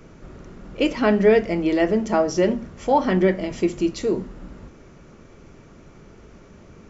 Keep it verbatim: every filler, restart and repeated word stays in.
eight hundred and eleven thousand four hundred and fifty two